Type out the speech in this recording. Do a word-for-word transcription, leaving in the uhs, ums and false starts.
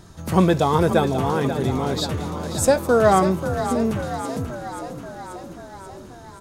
From Madonna From down Madonna the line, down pretty much. Is that for, um...